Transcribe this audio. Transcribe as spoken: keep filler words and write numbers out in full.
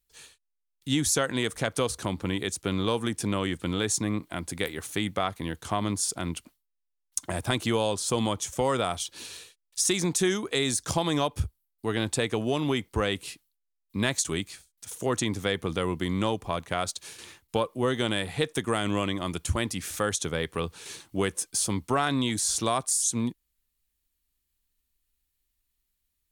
You certainly have kept us company. It's been lovely to know you've been listening and to get your feedback and your comments. And uh, thank you all so much for that. Season two is coming up. We're going to take a one-week break next week. The fourteenth of April, there will be no podcast. But we're going to hit the ground running on the twenty-first of April with some brand new slots, some